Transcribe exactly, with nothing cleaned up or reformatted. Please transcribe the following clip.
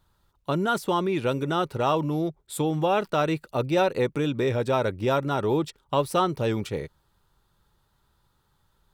અન્નાસ્વામી રંગનાથ રાવનું સોમવાર તારીખ અગિયાર એપ્રિલ બે હજાર અગિયારના રોજ અવસાન થયું છે.